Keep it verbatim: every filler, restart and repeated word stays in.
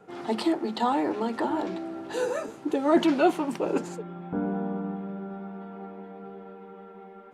I can't retire, my God. There aren't enough of us.